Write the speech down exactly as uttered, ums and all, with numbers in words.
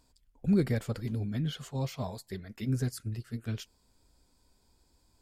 Umgekehrt vertreten rumänische Forscher aus dem entgegengesetzten Blickwinkel